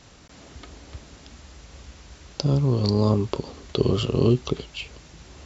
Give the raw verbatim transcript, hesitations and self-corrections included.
вторую лампу тоже выключи